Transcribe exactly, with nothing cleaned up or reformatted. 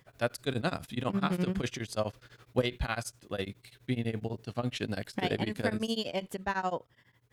that's good enough. You don't mm-hmm. have to push yourself way past like being able to function next right. day. And because for me, it's about